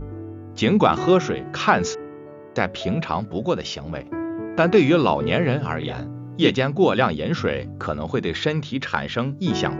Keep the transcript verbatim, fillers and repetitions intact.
尽管喝水看似再平常不过的行为，但对于老年人而言，夜间过量饮水可能会对身体产生意想